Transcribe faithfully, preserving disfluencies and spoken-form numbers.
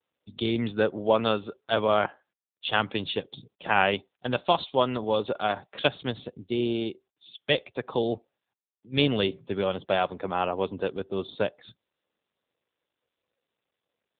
games that won us our championships, Kai. And the first one was a Christmas Day spectacle, mainly, to be honest, by Alvin Kamara, wasn't it, with those six?